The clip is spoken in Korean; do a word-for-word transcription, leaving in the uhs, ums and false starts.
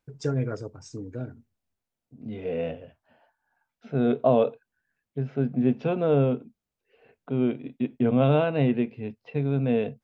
극장에 가서 봤습니다. 예. 그래서 어 그래서 이제 저는 그 여- 영화관에 이렇게 최근에